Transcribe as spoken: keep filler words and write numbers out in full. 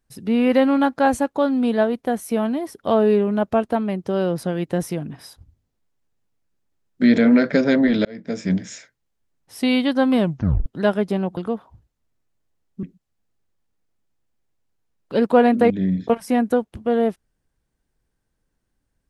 ¿Vivir en una casa con mil habitaciones o vivir en un apartamento de dos habitaciones? Vivir en una casa de mil habitaciones. Sí, yo también. La relleno colgó. El cuarenta Li- por ciento pre-